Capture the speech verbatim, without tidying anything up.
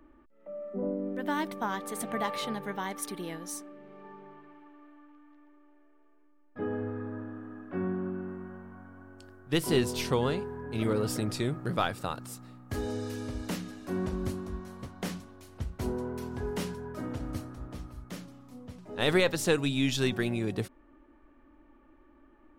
Revived Thoughts is a production of Revive Studios. This is Troy, and you are listening to Revive Thoughts. Now, every episode, we usually bring you a different